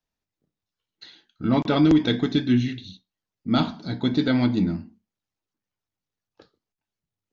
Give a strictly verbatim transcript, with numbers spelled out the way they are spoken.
Landernau est à côté de Julie, Marthe à côté d'Amandine.